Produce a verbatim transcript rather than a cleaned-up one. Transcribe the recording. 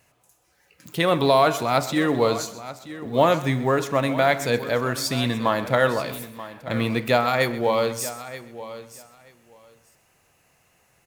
Kalen Ballage last year was one of the worst running backs I've ever seen in my entire life. I mean, the guy was